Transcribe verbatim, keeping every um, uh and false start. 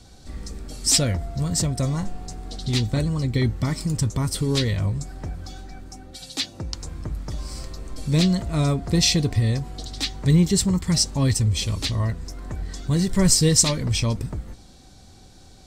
So once you've done that, you'll then want to go back into Battle Royale. Then uh, this should appear. Then you just want to press Item Shop, alright? Once you press this Item Shop,